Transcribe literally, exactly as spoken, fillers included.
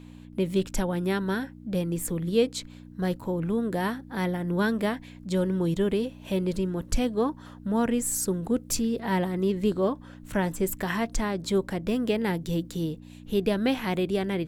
ni Victor Wanyama, Dennis Oliech, Michael Olunga, Alan Wanga, John Muiruri, Henry Motego, Morris Sunguti, Alani Vigo, Francis Kahata, Joe Kadenge na Gege. Hĩndĩ meharĩria na